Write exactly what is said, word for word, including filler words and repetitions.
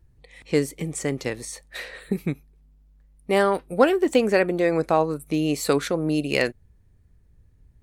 his incentives. Now, one of the things that I've been doing with all of the social media